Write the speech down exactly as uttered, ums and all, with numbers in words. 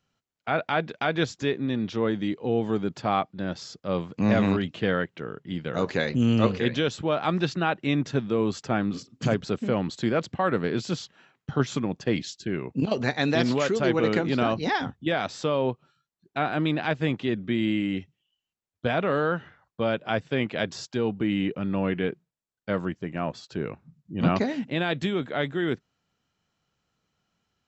I, I, I just didn't enjoy the over the topness of mm-hmm. every character either. Okay. Mm. Okay. It just well, I'm just not into those times types of films too. That's part of it. It's just personal taste too. No, that, and that's what truly what it comes of, you know, to. Yeah. Yeah. So, I mean, I think it'd be better, but I think I'd still be annoyed at everything else too. You know. Okay. And I do. I agree with.